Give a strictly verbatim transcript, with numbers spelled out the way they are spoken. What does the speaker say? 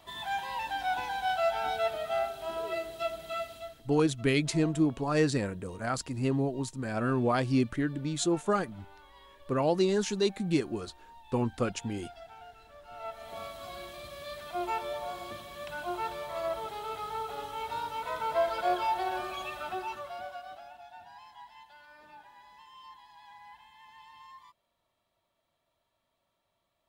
Boys begged him to apply his antidote, asking him what was the matter and why he appeared to be so frightened. But all the answer they could get was, "Don't touch me."